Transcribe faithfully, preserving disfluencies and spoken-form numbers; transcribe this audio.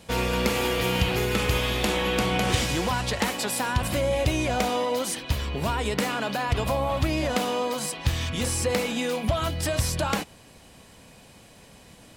You watch your exercise videos while you're down a bag of Oreos. You say you want to start